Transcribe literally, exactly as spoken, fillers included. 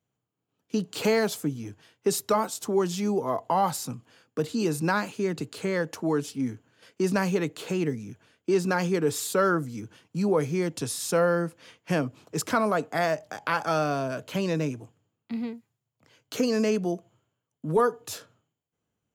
He cares for you. His thoughts towards you are awesome, but he is not here to care towards you. He is not here to cater you. He is not here to serve you. You are here to serve him. It's kind of like uh, Cain and Abel. Mm-hmm. Cain and Abel worked